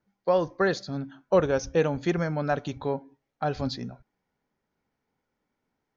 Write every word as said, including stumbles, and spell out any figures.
Paul Preston Orgaz era un firme monárquico alfonsino.